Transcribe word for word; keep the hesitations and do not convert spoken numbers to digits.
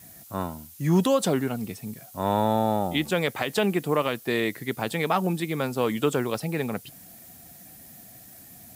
어. 유도 전류라는 게 생겨요. 어. 일정의 발전기 돌아갈 때 그게 발전기 막 움직이면서 유도 전류가 생기는 거랑 비...